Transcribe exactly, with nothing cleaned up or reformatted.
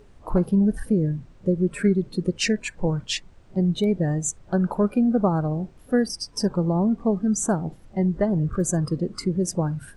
Quaking with fear, they retreated to the church porch, and Jabez, uncorking the bottle, first took a long pull himself, and then presented it to his wife.